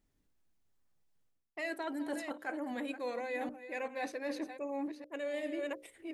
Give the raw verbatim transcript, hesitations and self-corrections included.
ايوه، تقعد انت تفكر هم هيجوا ورايا يا ربي عشان انا شفتهم، انا مالي وانا